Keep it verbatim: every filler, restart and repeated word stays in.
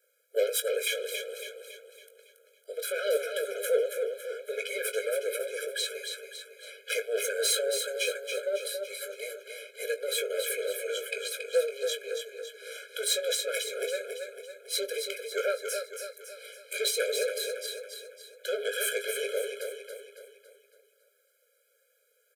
Om het verhaal te kunnen volgen, wil ik even de namen van die groep schrijven. Raymond Vincent en Jacques Lamotte, die voordien in het Nationaal Philharmonisch Orkest van België speelden. Toetsenist Martin Moulin, Cédric Durat, Christian Zet, drummer Freddy Vliegel.